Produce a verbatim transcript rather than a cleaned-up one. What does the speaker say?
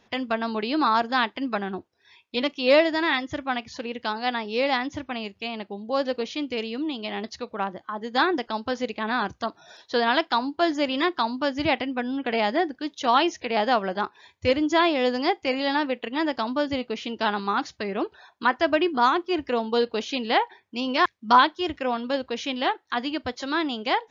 Attend பண்ண முடியும், ஆறு தான் அட்டன் பண்ணணும். எனக்கு ஏழு தானே ஆன்சர் பண்ண சொல்லியிருக்காங்க, நான் ஏழு ஆன்சர் பண்ணியிருக்கேன், எனக்கு ஒன்பது கொஸ்டின் தெரியும் நீங்கள் நினச்சிக்க கூடாது. அதுதான் அந்த கம்பல்சரிக்கான அர்த்தம். ஸோ அதனால் கம்பல்சரினா கம்பல்சரி அட்டன் பண்ணணும்னு கிடையாது, அதுக்கு சாய்ஸ் கிடையாது, அவ்வளோதான். தெரிஞ்சால் எழுதுங்க, தெரியலனா விட்டுருங்க, அந்த கம்பல்சரி கொஸ்டினுக்கான மார்க்ஸ் போயிடும். மற்றபடி பாக்கி இருக்கிற ஒன்பது கொஸ்டினில் நீங்கள் பாக்கி இருக்கிற ஒன்பது கொஸ்டினில் அதிகபட்சமாக நீங்கள்